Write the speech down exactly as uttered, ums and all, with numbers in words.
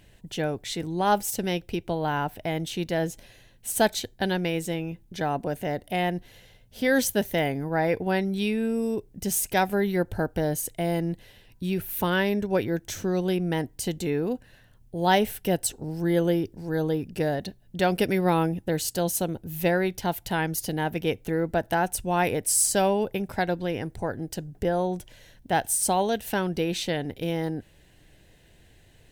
jokes. She loves to make people laugh, and she does such an amazing job with it. And here's the thing, right? When you discover your purpose and you find what you're truly meant to do, life gets really, really good. Don't get me wrong. There's still some very tough times to navigate through, but that's why it's so incredibly important to build that solid foundation in